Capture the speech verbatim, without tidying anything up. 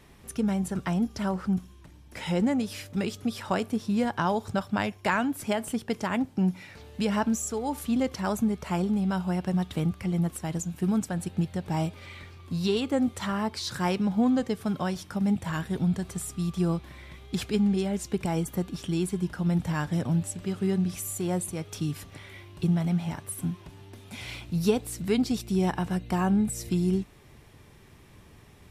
gemeinsam eintauchen können. Ich möchte mich heute hier auch nochmal ganz herzlich bedanken. Wir haben so viele tausende Teilnehmer heuer beim Adventkalender zwanzig fünfundzwanzig mit dabei. Jeden Tag schreiben Hunderte von euch Kommentare unter das Video. Ich bin mehr als begeistert. Ich lese die Kommentare und sie berühren mich sehr, sehr tief in meinem Herzen. Jetzt wünsche ich dir aber ganz viel